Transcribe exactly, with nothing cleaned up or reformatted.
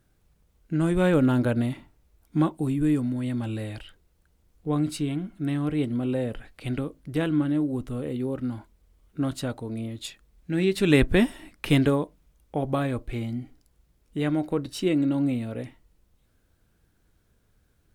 Noyuayo nangane ma oyueyo muya maler. Wang' chieng' ne orieny maler kendo jal mane wuotho e yorno nochako ng'ich. Noyiecho lepe kendo obayo piny. Yamo kod chieng' nong'iyore.